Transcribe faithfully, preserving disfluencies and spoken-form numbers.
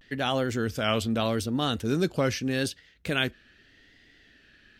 dollars or one thousand dollars a month. And then the question is, can I